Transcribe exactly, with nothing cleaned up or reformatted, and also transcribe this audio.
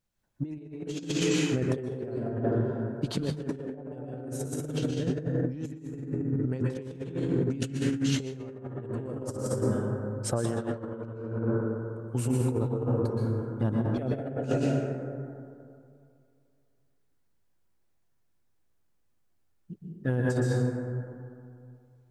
bir yetmiş metre, iki metre mesafesinin içinde yüz metrelik bir şey var. Sadece uzunluk olarak. Yani evet.